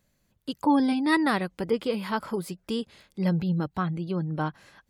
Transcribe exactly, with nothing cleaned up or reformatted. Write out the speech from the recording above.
eco ꯂꯥꯏꯅꯥ ꯅꯥꯔꯛꯄꯗꯒꯤ ꯑꯩꯍꯥꯛ ꯍꯧꯖꯤꯛꯇꯤ ꯂꯝꯕꯤ ꯃꯄꯥꯟꯗ ꯌꯣꯟꯕ